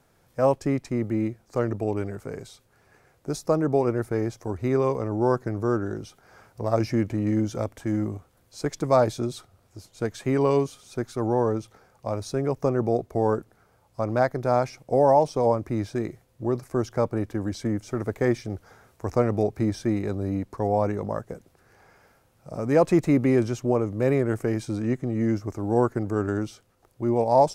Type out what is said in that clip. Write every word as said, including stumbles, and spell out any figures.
L T T B Thunderbolt interface. This Thunderbolt interface for Hilo and Aurora converters allows you to use up to six devices, six Hilos, six Auroras, on a single Thunderbolt port on Macintosh or also on P C. We're the first company to receive certification for Thunderbolt P C in the pro audio market. Uh, the L T T B is just one of many interfaces that you can use with Aurora converters. We will also